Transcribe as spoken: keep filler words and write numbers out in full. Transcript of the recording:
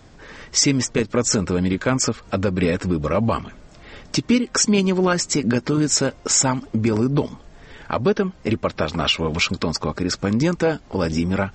семьдесят пять процентов американцев одобряют выбор Обамы. Теперь к смене власти готовится сам Белый дом. Об этом репортаж нашего вашингтонского корреспондента Владимира